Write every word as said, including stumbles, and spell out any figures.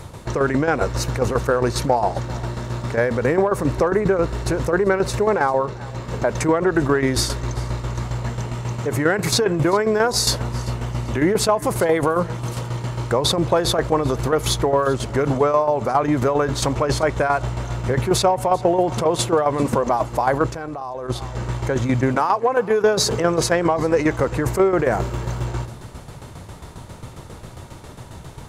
thirty minutes because they're fairly small. Okay, but anywhere from thirty to thirty minutes to an hour at two hundred degrees. If you're interested in doing this, do yourself a favor. Go someplace like one of the thrift stores, Goodwill, Value Village, someplace like that. Pick yourself up a little toaster oven for about five or ten dollars, because you do not want to do this in the same oven that you cook your food in.